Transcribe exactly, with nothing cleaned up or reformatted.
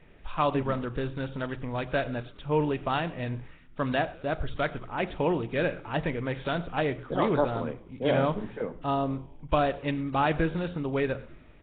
how they run their business and everything like that, and that's totally fine. And from that, that perspective, I totally get it. I think it makes sense. I agree yeah, with definitely. them, you yeah, know. Um, but in my business and the way that